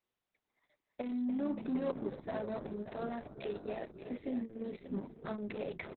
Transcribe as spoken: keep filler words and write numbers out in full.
El núcleo usado en todas ellas es el mismo, aunque